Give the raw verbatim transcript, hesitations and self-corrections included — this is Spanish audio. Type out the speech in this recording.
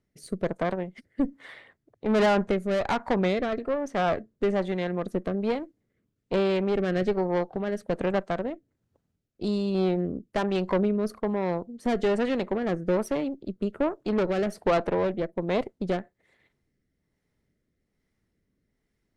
súper tarde. Y me levanté, fue a comer algo, o sea, desayuné, almorcé también. Eh, mi hermana llegó como a las cuatro de la tarde y también comimos como, o sea, yo desayuné como a las doce y, y pico y luego a las cuatro volví a comer y ya.